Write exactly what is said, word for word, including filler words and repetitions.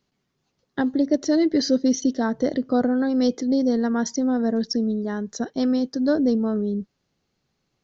Applicazioni più sofisticate ricorrono ai metodi della massima verosimiglianza e metodo dei momenti.